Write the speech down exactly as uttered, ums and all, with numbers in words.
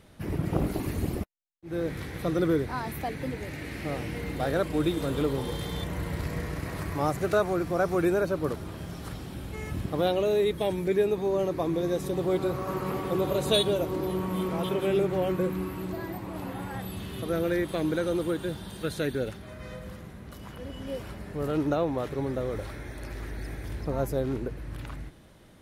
സ്ഥലത്തിന്റെ പേര് ആ ഭയങ്കര പൊടി വണ്ടികൾ പോകുമ്പോൾ മാസ്ക് ഇട്ടാൽ പൊടി കുറെ പൊടിയിൽ നിന്ന് രക്ഷപ്പെടും. അപ്പോൾ ഞങ്ങൾ ഈ പമ്പിൽ ഒന്ന് പോവാണ്. പമ്പിൽ ജസ്റ്റ് ഒന്ന് പോയിട്ട് ഒന്ന് ഫ്രഷ് ആയിട്ട് വരാം. ബാത്റൂമിൽ നിന്ന് പോകാണ്ട്. അപ്പോൾ ഞങ്ങൾ ഈ പമ്പിലൊക്കെ ഒന്ന് പോയിട്ട് ഫ്രഷ് ആയിട്ട് വരാം. ഇവിടെ ഉണ്ടാവും, ബാത്റൂം ഉണ്ടാവും ഇവിടെ, ആ സൈഡിലുണ്ട്.